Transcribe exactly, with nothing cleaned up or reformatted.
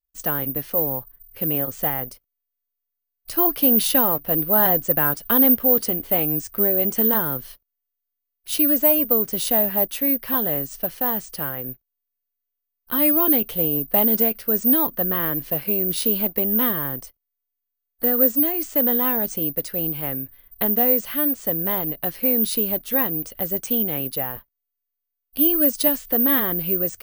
Stein before, Camille said. Talking shop and words about unimportant things grew into love. She was able to show her true colors for first time. Ironically, Benedict was not the man for whom she had been mad. There was no similarity between him and those handsome men of whom she had dreamt as a teenager. He was just the man who was